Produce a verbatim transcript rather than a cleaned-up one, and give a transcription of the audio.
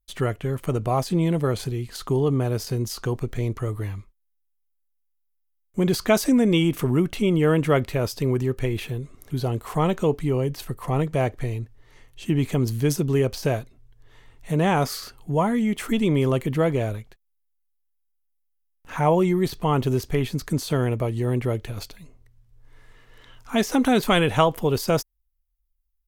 Director for the Boston University School of Medicine Scope of Pain program. When discussing the need for routine urine drug testing with your patient who's on chronic opioids for chronic back pain, she becomes visibly upset and asks, "Why are you treating me like a drug addict?" How will you respond to this patient's concern about urine drug testing? I sometimes find it helpful to assess